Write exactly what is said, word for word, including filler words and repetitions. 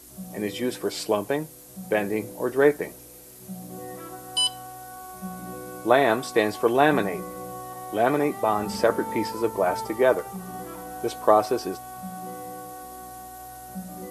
and is used for slumping, bending, or draping. LAM stands for laminate. Laminate bonds separate pieces of glass together. This process is